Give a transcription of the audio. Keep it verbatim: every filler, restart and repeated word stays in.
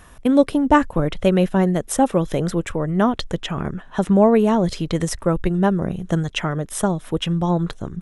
In looking backward, they may find that several things which were not the charm have more reality to this groping memory than the charm itself which embalmed them.